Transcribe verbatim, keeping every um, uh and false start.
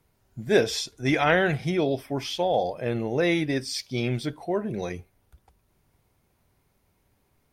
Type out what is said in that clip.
This the Iron Heel foresaw and laid its schemes accordingly.